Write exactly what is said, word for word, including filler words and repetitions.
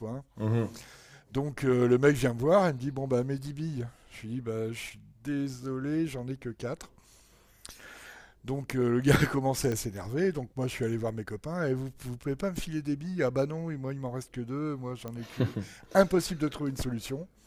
Hein. Mmh. Donc euh, le mec vient me voir, il me dit bon bah mets dix billes. Je lui dis bah je suis désolé, j'en ai que quatre. Donc euh, le gars a commencé à s'énerver, donc moi je suis allé voir mes copains, et vous, vous pouvez pas me filer des billes? Ah bah non, moi il m'en reste que deux, moi j'en ai que... Impossible de trouver une solution.